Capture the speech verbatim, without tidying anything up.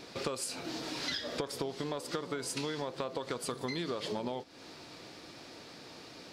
Tas toks taupimas kartais nuima tą tokią atsakomybę, aš manau.